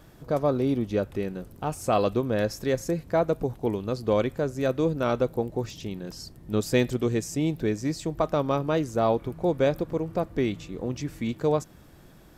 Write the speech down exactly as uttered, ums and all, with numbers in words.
O Cavaleiro de Atena. A sala do mestre é cercada por colunas dóricas e adornada com cortinas. No centro do recinto existe um patamar mais alto coberto por um tapete, onde fica o